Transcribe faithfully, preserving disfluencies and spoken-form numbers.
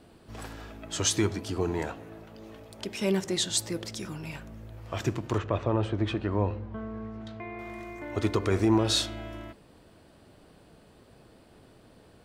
Σωστή οπτική γωνία. Και ποια είναι αυτή η σωστή οπτική γωνία? Αυτή που προσπαθώ να σου δείξω κι εγώ. Ότι το παιδί μας